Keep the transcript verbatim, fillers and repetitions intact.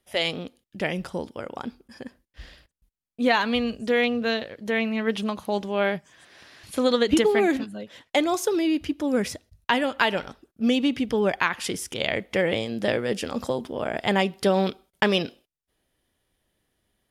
thing during Cold War One. Yeah, I mean, during the during the original Cold War, it's a little bit people different. Were, like, and also maybe people were, I don't, I don't know. Maybe people were actually scared during the original Cold War, and I don't. I mean,